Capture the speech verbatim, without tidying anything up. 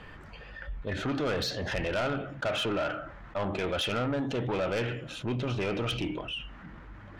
El fruto es, en general, capsular, aunque ocasionalmente puede haber frutos de otros tipos.